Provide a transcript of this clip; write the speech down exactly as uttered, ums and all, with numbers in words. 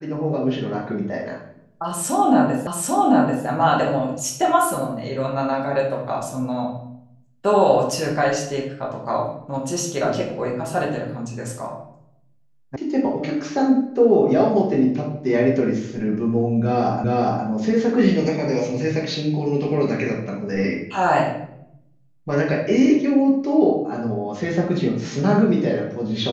の方がむしろ楽みたいな。あ、そうなんです。あ、そうなんですね。まあでも知ってますもんね。いろんな流れとか、その、どう仲介していくかとかの知識が結構活かされてる感じですか？例えばお客さんと矢面に立ってやり取りする部門が、が、あの、制作時の中ではその制作進行のところだけだったので、はい。まあなんか営業と、あの、制作陣をつなぐみたいなポジション